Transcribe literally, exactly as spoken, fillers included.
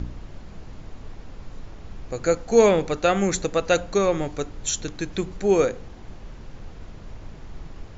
По какому? Потому что по такому, что ты тупой.